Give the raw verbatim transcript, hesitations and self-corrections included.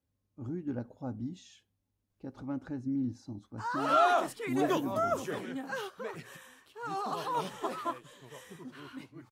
Rue de la Croix-Biche, quatre-vingt-treize mille cent soixante. Ah, qu'est-ce qu'il y a eu?